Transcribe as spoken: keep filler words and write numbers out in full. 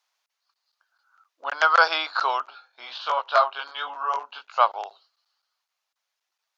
Whenever he could, he sought out a new road to travel.